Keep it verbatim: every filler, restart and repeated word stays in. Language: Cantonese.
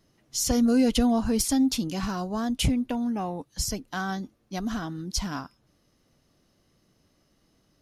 細妹約咗我去新田嘅下灣村東路食晏飲下午茶